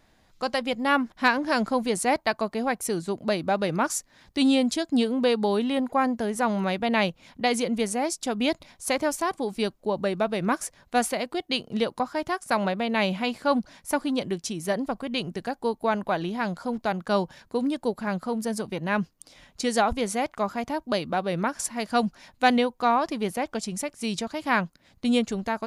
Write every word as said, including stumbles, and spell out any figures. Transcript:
Còn tại Việt Nam, hãng hàng không Vietjet đã có kế hoạch sử dụng bảy ba bảy Max. Tuy nhiên, trước những bê bối liên quan tới dòng máy bay này, đại diện Vietjet cho biết sẽ theo sát vụ việc của bảy ba bảy Max và sẽ quyết định liệu có khai thác dòng máy bay này hay không sau khi nhận được chỉ dẫn và quyết định từ các cơ quan quản lý hàng không toàn cầu cũng như Cục Hàng không Dân dụng Việt Nam. Chưa rõ Vietjet có khai thác bảy ba bảy Max hay không và nếu có thì Vietjet có chính sách gì cho khách hàng. Tuy nhiên, chúng ta có